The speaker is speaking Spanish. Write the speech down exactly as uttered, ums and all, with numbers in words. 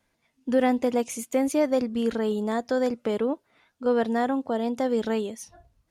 Durante la existencia del Virreinato del Perú, gobernaron cuarenta virreyes.